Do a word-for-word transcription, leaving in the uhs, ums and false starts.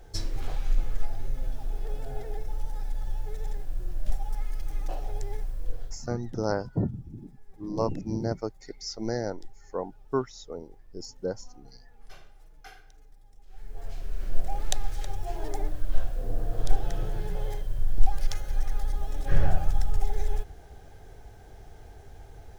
Sandblad, love never keeps a man from pursuing his destiny.